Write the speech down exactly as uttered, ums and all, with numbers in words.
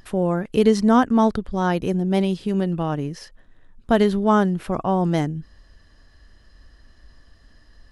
For it is not multiplied in the many human bodies, but is one for all men.